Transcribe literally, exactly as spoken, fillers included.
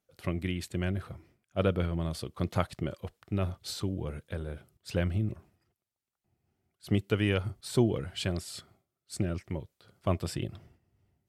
från gris till människa. Ja, där behöver man alltså kontakt med öppna sår eller slemhinnor. Smitta via sår känns snällt mot fantasin.